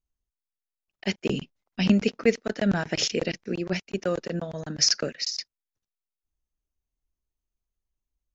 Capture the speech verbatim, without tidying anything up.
Ydy, mae hi'n digwydd bod yma felly rydw i wedi dod yn ôl am y sgwrs.